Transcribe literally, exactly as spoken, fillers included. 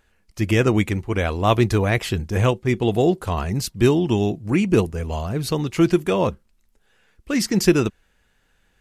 Together we can put our love into action to help people of all kinds build or rebuild their lives on the truth of God. Please consider the